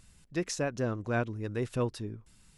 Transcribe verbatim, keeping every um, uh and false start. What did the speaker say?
Dick sat down gladly and they fell to.